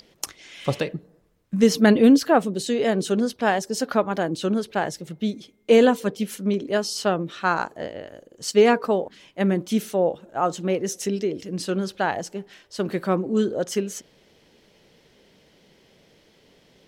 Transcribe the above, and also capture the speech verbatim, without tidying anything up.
fra staten? Hvis man ønsker at få besøg af en sundhedsplejerske, så kommer der en sundhedsplejerske forbi. Eller for de familier, som har øh, svære kår, at man de får automatisk tildelt en sundhedsplejerske, som kan komme ud og tilse.